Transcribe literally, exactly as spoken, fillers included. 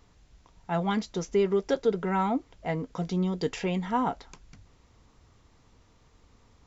I want to stay rooted to the ground and continue to train hard.